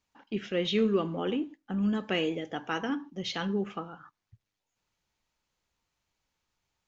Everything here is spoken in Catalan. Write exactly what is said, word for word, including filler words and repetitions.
i fregiu-lo amb oli en una paella tapada deixant-lo ofegar.